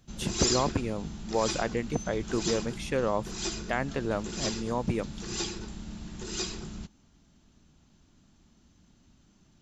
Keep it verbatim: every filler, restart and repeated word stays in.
Tylopium was identified to be a mixture of tantalum and niobium.